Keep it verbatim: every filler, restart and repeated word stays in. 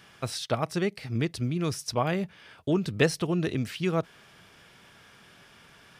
Das Staatsweg mit minus zwei und beste Runde im Vierer.